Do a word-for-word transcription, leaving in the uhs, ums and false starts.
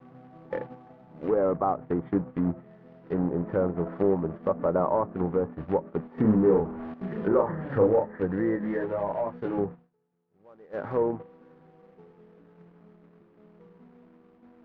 whereabouts they should be in, in terms of form and stuff like that. Arsenal versus Watford, two nil loss to Watford really, and uh, Arsenal won it at home.